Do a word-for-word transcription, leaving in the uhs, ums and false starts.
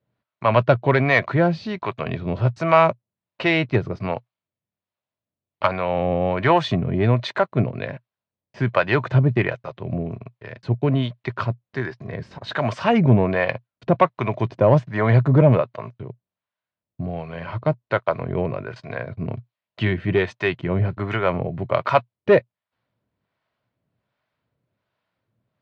ま、またこれね、悔しいことにその薩摩系ってやつがそのあの、両親の家の近くのね、スーパーでよく食べてるやつだと思うんで、そこに行って買ってですね、さしかも最後のね、にパック残ってて合わせてよんひゃくグラムだったんですよ。もうね、測ったかのようなですね、その牛フィレステーキよんひゃくグラムを僕は買って